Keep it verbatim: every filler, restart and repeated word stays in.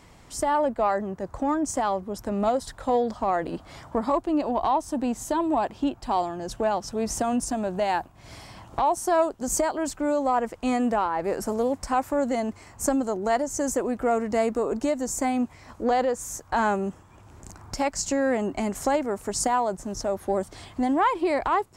salad garden, the corn salad was the most cold hardy. We're hoping it will also be somewhat heat tolerant as well, so we've sown some of that. Also, the settlers grew a lot of endive. It was a little tougher than some of the lettuces that we grow today, but would give the same lettuce um, texture and, and flavor for salads and so forth. And then right here, I've